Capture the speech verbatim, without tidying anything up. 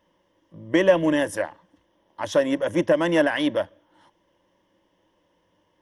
بلا منازع عشان يبقى في ثمانية لعيبه